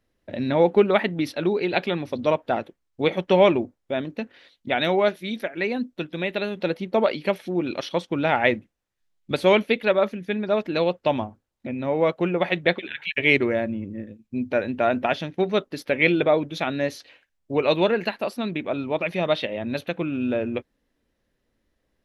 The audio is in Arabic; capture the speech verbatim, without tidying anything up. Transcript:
ان هو كل واحد بيسالوه ايه الاكله المفضله بتاعته ويحطها له، فاهم انت؟ يعني هو في فعليا ثلاثمية وتلاتة وتلاتين طبق يكفوا الاشخاص كلها عادي. بس هو الفكره بقى في الفيلم دوت اللي هو الطمع، ان هو كل واحد بياكل اكل غيره. يعني انت انت انت عشان فوفا بتستغل بقى وتدوس على الناس. والادوار اللي تحت اصلا بيبقى الوضع فيها بشع، يعني الناس بتاكل